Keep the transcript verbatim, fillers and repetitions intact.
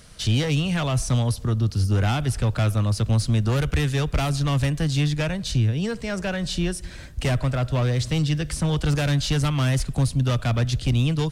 E aí, em relação aos produtos duráveis, que é o caso da nossa consumidora, prevê o prazo de noventa dias de garantia. Ainda tem as garantias, que é a contratual e a estendida, que são outras garantias a mais que o consumidor acaba adquirindo ou